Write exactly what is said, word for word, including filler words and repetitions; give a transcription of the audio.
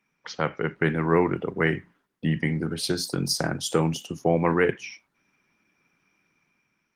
have been eroded away, leaving the resistant sandstones to form a ridge.